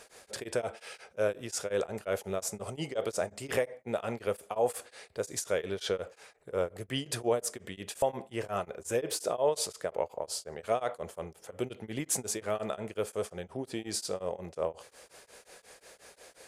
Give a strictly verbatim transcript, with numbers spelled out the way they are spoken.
Vertreter äh, Israel angreifen lassen. Noch nie gab es einen direkten Angriff auf das israelische äh, Gebiet, Hoheitsgebiet vom Iran selbst aus. Es gab auch aus dem Irak und von verbündeten Milizen des Iran Angriffe von den Houthis äh, und auch